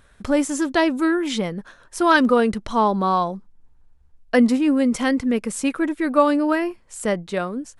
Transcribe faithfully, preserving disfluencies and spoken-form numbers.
places of diversion, so I'm going to Pall Mall." "And do you intend to make a secret of your going away?" said Jones.